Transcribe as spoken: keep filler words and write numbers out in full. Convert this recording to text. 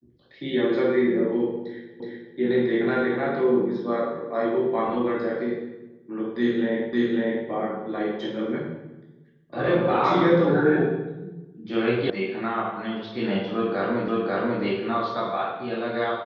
ठीक है अच्छा जी, वो ये नहीं देखना देखना तो इस बार आई होप बांधव गढ़ जाके हम लोग देख लें देख लें एक बार लाइव जंगल में। अरे अ, बाघ ठीक है तो वो जो है कि देखना आपने उसकी नेचुरल घर में घर में देखना उसका बात ही अलग है। आप